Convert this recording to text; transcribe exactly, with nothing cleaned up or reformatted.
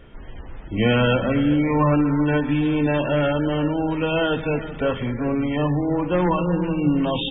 يا أيها الذين آمنوا لا تتخذوا اليهود والنصارى